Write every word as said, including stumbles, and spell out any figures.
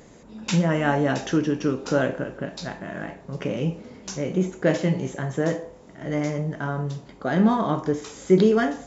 yeah yeah yeah true true true correct correct correct right right right okay this question is answered then um got anymore of the silly ones